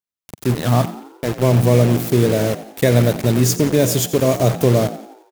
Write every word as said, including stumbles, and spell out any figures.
Ha van valamiféle kellemetlen ízkombináció, és akkor attól a